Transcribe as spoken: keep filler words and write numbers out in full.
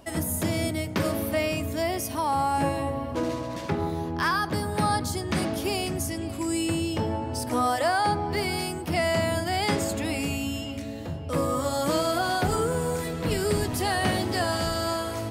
A cynical, faithless heart. I've been watching the kings and queens caught up in careless dreams. Oh, and you turned up.